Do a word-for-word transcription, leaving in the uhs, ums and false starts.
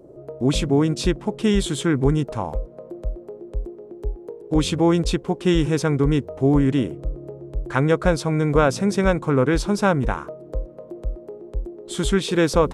오십오 인치 포케이 수술 모니터, 오십오 인치 포케이 해상도 및 보호율이 강력한 성능과 생생한 컬러를 선사합니다. 수술실에서